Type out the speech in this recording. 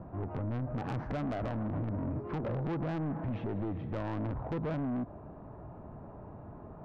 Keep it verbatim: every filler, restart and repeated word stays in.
بکنم من اصلا برام مهم نیست. تو خودم پیش وجدان خودم